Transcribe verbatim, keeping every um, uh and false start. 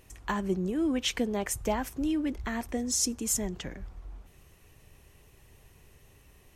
Avenue, which connects Daphne with Athens city center.